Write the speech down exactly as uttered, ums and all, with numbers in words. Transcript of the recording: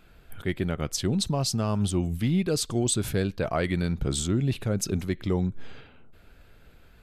Regenerationsmaßnahmen sowie das große Feld der eigenen Persönlichkeitsentwicklung